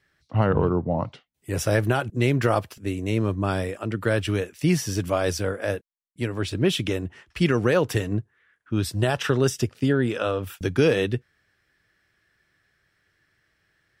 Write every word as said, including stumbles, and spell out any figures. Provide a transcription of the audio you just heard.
higher order want. Yes, I have not name dropped the name of my undergraduate thesis advisor at University of Michigan, Peter Railton, whose naturalistic theory of the good